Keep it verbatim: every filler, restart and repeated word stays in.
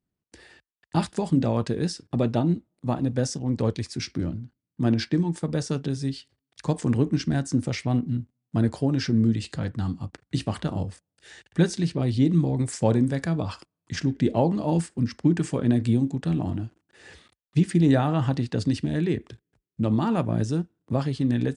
Acht Wochen dauerte es, aber dann war eine Besserung deutlich zu spüren. Meine Stimmung verbesserte sich, Kopf- und Rückenschmerzen verschwanden, meine chronische Müdigkeit nahm ab. Ich wachte auf. Plötzlich war ich jeden Morgen vor dem Wecker wach. Ich schlug die Augen auf und sprühte vor Energie und guter Laune. Wie viele Jahre hatte ich das nicht mehr erlebt? Normalerweise wache ich in den letzten